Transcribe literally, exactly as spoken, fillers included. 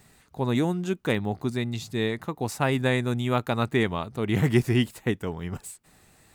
このよんじゅっかい目前にして過去最大のにわかなテーマ取り上げていきたいと思います。